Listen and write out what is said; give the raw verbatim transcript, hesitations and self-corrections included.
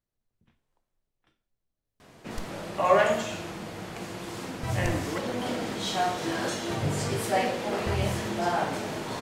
Orange and blue. It's, it's like four years love.